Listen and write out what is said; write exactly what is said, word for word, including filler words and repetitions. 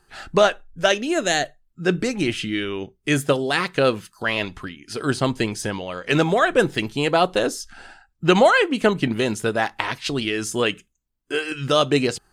But the idea that the big issue is the lack of Grand Prix or something similar. And the more I've been thinking about this, the more I've become convinced that that actually is like the biggest